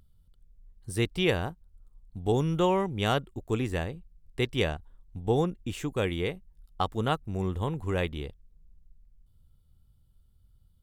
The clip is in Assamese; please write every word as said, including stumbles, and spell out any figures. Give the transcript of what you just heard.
যেতিয়া বণ্ডৰ ম্যাদ উকলি যায়, তেতিয়া বণ্ড ইছ্যুকাৰীয়ে আপোনাক মূলধন ঘূৰাই দিয়ে।